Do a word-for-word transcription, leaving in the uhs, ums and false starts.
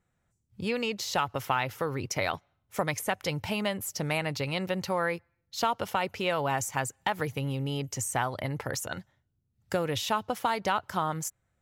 You need Shopify for retail. From accepting payments to managing inventory, Shopify P O S has everything you need to sell in person. Go to shopify dot com